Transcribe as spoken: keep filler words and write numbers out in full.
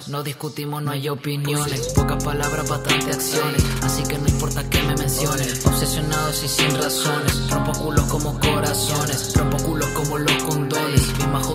No discutimos, no hay opiniones, pocas palabras, bastante acciones, así que no importa que me menciones. Obsesionados y sin razones, rompo culos como corazones, rompo culos como los condones.